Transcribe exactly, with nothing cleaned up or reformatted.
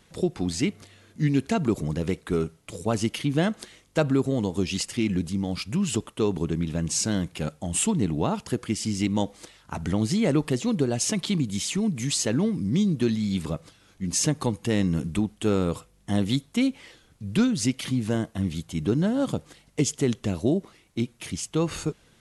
proposé une table ronde avec euh, trois écrivains. Table ronde enregistrée le dimanche douze octobre deux mille vingt-cinq en Saône-et-Loire, très précisément à Blanzy, à l'occasion de la cinquième édition du salon Mine de Livres. Une cinquantaine d'auteurs invités, deux écrivains invités d'honneur, Estelle Tarot et Christophe